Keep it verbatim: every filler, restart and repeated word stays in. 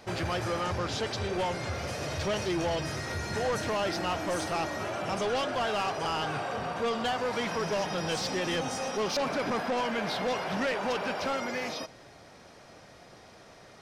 You might remember sixty-one twenty-one, four tries in that first half, and the one by that man will never be forgotten in this stadium. What a performance, what grit, what determination.